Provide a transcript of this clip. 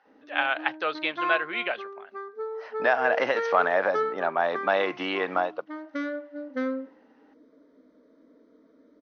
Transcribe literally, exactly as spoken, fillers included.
uh, at those games, no matter who you guys are playing. No, it's funny. I've had, you know, my, my A D and my the